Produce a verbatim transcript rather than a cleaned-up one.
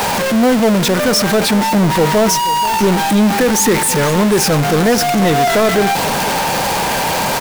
Noi vom încerca să facem un popas în intersecția unde se întâlnesc inevitabil